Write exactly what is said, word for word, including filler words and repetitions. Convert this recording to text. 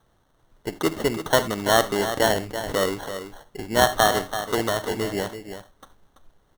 The Gibson-Putnam library of games shows is now part of Fremantle Media.